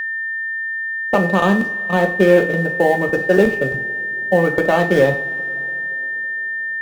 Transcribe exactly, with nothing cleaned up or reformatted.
Sometimes I appear in the form of a solution or a good idea.